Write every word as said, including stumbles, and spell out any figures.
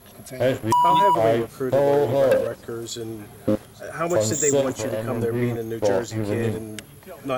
How heavily recruited were you by Rutgers, and how much did they want you to come there being a New Jersey kid and not